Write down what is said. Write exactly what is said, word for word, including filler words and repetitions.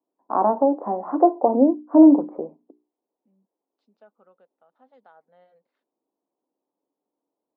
알아서 잘 하겠거니 하는 거지. 음, 진짜 그러겠다. 사실 나는